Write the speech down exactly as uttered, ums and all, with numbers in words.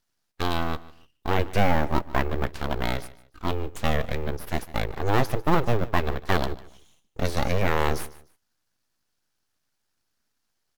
the idea of what Brendan McCullum is onto England's test team. And the most important thing with Brendan McCullum is that he has